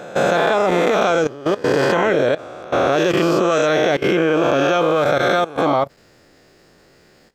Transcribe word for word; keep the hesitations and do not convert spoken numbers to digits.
ಮಾಡಿದೆ. ರಾಜ್ಯ ಹಿಂದೂ ಅದಕ್ಕೆ ಅಕ್ಕಿ ನೀರನ್ನು ಪಂಜಾಬ್ ಸರ್ಕಾರ